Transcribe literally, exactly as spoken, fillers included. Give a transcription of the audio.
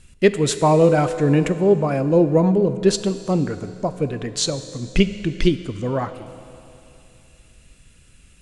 It was followed after an interval by a low rumble of distant thunder that buffeted itself from peak to peak of the Rocky.